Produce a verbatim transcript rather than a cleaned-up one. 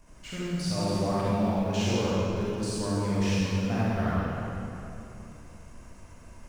Shrimp himself walking along the shore with the stormy ocean in the background.